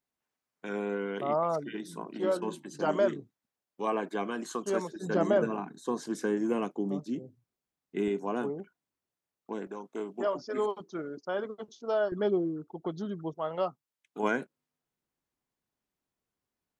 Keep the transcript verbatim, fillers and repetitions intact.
Euh, Ah, parce qu'ils sont, tu ils as sont spécialisés. Jamel. Voilà, Jamel, ils sont Tu très aimes aussi spécialisés Jamel. dans la, ils sont spécialisés dans la comédie. Ok. Et voilà un Oui. peu. Ouais, donc euh, Il y a beaucoup aussi plus. l'autre. euh, Ça veut dire que tu as aimé le crocodile du Botswana. Ouais.